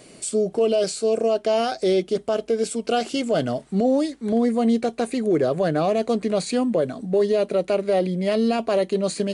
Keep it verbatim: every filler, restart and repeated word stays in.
su cola de zorro acá, eh, que es parte de su traje. Y bueno, muy, muy bonita esta figura. Bueno, ahora a continuación, bueno, voy a tratar de alinearla para que no se me